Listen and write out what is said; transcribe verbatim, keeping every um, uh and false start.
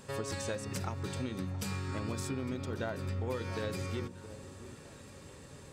for success is opportunity. And when student mentor dot org does give